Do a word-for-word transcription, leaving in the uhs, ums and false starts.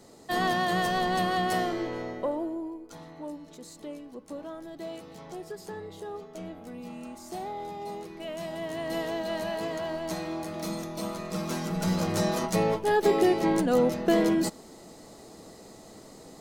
Oh, won't you stay? We'll put on a day. There's a sun show every second. Now the curtain opens.